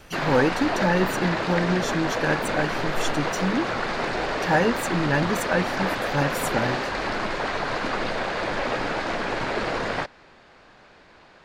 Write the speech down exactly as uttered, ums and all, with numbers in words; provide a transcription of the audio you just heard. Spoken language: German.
Heute teils im Polnischen Staatsarchiv Stettin, teils im Landesarchiv Greifswald.